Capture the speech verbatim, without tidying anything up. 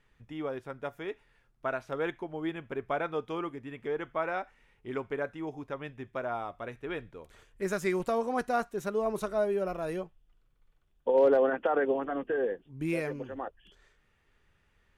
de Santa Fe para saber cómo vienen preparando todo lo que tiene que ver para el operativo justamente para, para este evento. Es así. Gustavo, ¿cómo estás? Te saludamos acá de Viva la Radio. Hola, buenas tardes, ¿cómo están ustedes? Bien. Gracias por llamar.